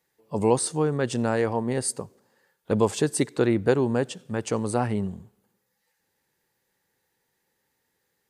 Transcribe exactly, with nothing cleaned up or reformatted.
Vlož svoj meč na jeho miesto, lebo všetci, ktorí berú meč, mečom zahynú.